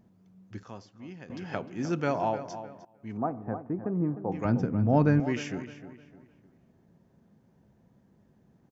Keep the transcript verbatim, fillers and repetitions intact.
Because we had to help Isabel out, we might have taken him for granted more than we should.